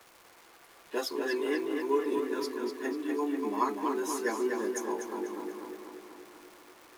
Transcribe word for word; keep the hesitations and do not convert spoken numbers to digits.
Das Unternehmen wurde in das Kompendium Marken des Jahrhunderts aufgenommen.